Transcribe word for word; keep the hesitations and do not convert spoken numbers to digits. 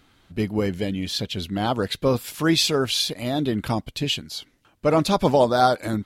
big wave venues such as Mavericks, both free surfs and in competitions. But on top of all that, and